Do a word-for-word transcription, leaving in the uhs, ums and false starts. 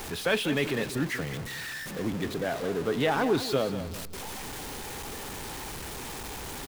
especially making it through training. And we can get to that later. But yeah, I was... Um,